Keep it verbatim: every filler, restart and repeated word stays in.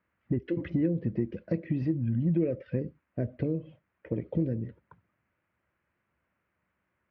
Les Templiers ont été accusés de l'idolâtrer, à tort pour les condamner.